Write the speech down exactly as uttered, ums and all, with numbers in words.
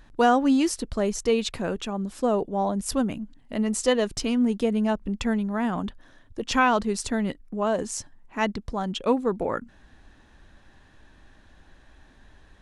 Well, we used to play stagecoach on the float while in swimming, and instead of tamely getting up and turning round, the child whose turn it was had to plunge overboard.